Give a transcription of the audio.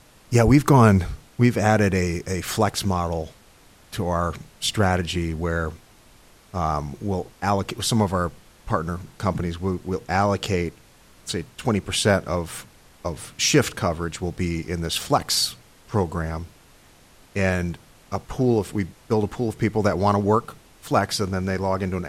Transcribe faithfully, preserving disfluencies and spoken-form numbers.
Yeah, we've gone, we've added a, a flex model to our strategy where um, we'll allocate, some of our partner companies will will allocate, say, twenty percent of of shift coverage will be in this flex program, and a pool of, we build a pool of people that want to work flex, and then they log into an